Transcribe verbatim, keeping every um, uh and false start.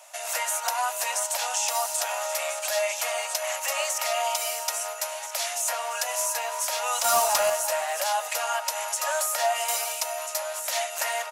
This life is too short to be playing these games, so listen to the words that I've got to say.